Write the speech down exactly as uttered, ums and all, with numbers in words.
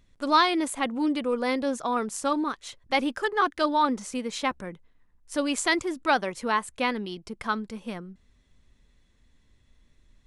The lioness had wounded Orlando's arm so much that he could not go on to see the shepherd, so he sent his brother to ask Ganymede to come to him.